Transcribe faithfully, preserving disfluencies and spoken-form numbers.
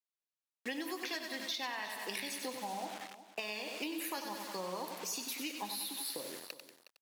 Le nouveau club de jazz et restaurant est, une fois encore, situé en sous-sol.